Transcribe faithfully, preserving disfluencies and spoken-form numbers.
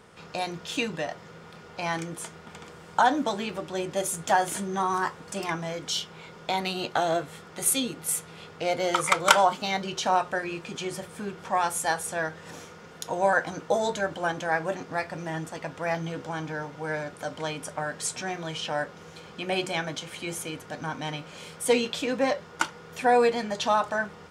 and cube it. And unbelievably, this does not damage any of the seeds. It is a little handy chopper. You could use a food processor or an older blender. I wouldn't recommend like a brand new blender where the blades are extremely sharp. You may damage a few seeds, but not many. So you cube it, throw it in the chopper,